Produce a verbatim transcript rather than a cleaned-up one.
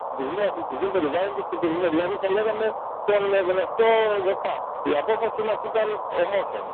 Δυστυχώς και την δηλαδή θα λέγαμε τον γνωστό ΔΕΠΑ. Η απόφαση μας ήταν ομόφωνη.